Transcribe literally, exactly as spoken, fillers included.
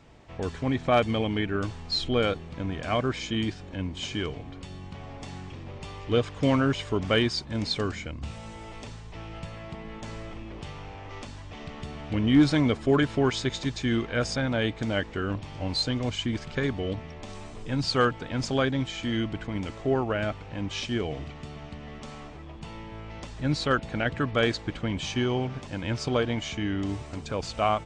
or twenty-five millimeter slit in the outer sheath and shield. Lift corners for base insertion. When using the forty-four sixty-two S N A connector on single sheath cable, insert the insulating shoe between the core wrap and shield. Insert connector base between shield and insulating shoe until stop